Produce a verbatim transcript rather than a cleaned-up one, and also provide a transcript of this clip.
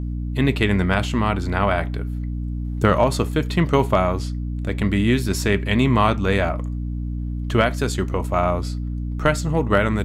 indicating the master mod is now active. There are also fifteen profiles that can be used to save any mod layout. To access your profiles, press and hold right on the